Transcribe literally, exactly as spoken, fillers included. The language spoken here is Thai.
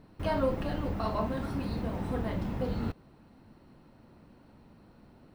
แกรู้แกรู้เปล่าว่ามันคืออีโน่คนนั้นที่เป็น